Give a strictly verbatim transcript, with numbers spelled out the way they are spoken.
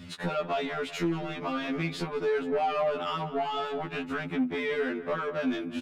It's cut up by yours truly. My man Meeks over there is wild, and I'm wild. We're just drinking beer and bourbon and just